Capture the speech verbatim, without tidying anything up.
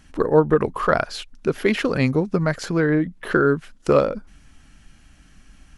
orbital crest, the facial angle, the maxillary curve, the